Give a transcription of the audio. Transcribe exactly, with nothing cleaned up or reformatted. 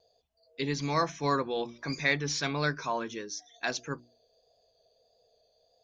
It is more affordable compared to similar colleges, as per